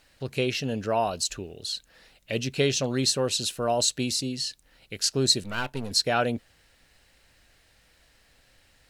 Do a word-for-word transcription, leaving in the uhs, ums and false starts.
application and draw odds tools, educational resources for all species, exclusive mapping and scouting,